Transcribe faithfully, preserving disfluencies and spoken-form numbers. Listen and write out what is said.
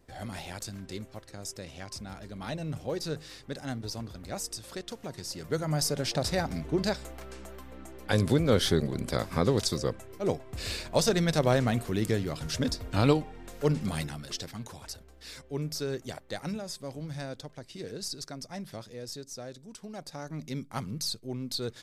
Hör mal Herten, dem Podcast der Hertener Allgemeinen. Heute mit einem besonderen Gast. Fred Tuplak ist hier, Bürgermeister der Stadt Herten. Guten Tag. Einen wunderschönen guten Tag. Hallo zusammen. Hallo. Außerdem mit dabei mein Kollege Joachim Schmidt. Hallo. Und mein Name ist Stefan Korte. Und äh, ja, der Anlass, warum Herr Tuplak hier ist, ist ganz einfach. Er ist jetzt seit gut hundert Tagen im Amt und äh,